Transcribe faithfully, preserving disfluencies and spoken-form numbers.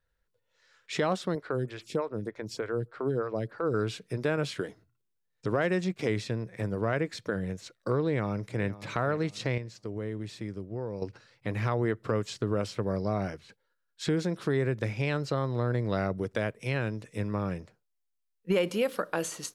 She also encourages children to consider a career like hers in dentistry. The right education and the right experience early on can entirely change the way we see the world and how we approach the rest of our lives. Susan created the Hands-On Learning Lab with that end in mind. The idea for us is